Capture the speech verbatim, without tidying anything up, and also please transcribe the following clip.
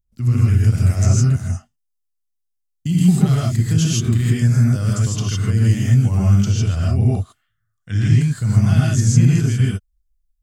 Вървят ръка за ръка. Инфографиката ще открие на дава точка бе ен, моя черта блог. Линк към анализа ни разбира.